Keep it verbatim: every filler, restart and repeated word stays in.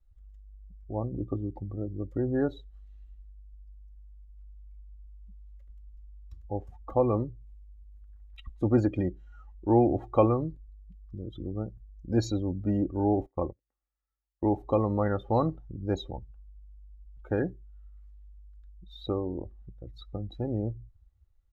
one because we compared the previous of column. So basically row of column, let's go back. This is will be row of column. Row of column minus one, this one. Okay. So let's continue.